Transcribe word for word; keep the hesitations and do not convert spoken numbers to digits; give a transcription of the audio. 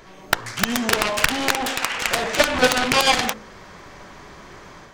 du Wakou est un élément